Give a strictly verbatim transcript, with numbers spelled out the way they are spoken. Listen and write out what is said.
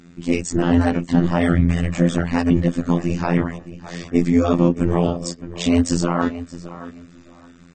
Gates nine out of ten hiring managers are having difficulty hiring. If you have open roles, chances are